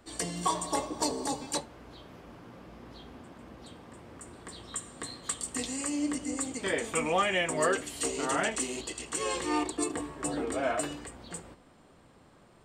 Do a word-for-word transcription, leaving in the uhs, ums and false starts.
Okay, so the line in works, alright? Get rid of that.